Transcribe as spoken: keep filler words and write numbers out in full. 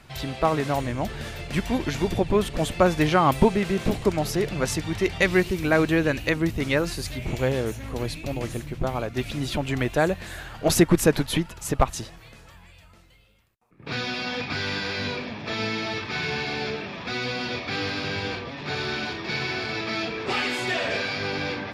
qui me parle énormément. Du coup, je vous propose qu'on se passe déjà un beau bébé pour commencer. On va s'écouter Everything Louder Than Everything Else, ce qui pourrait euh, correspondre quelque part à la définition du métal. On s'écoute ça tout de suite, c'est parti.